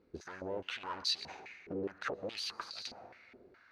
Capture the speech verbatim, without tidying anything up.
They were plenty, and they promised